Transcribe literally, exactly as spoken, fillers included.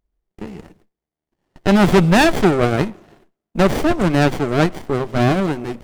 dead. And as a Nazarite, now some are Nazarites for a while, and they